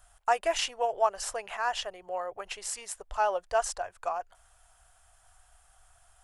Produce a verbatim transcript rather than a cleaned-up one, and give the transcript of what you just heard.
I guess she won't want to sling hash anymore when she sees the pile of dust I've got.